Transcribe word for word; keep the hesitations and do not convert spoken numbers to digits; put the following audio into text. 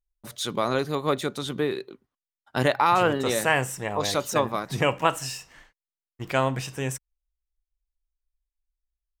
trzeba, ale tylko chodzi o to, żeby Żeby to realnie sens miało, jak się oszacować. nie opłaca się, nikomu by się to nie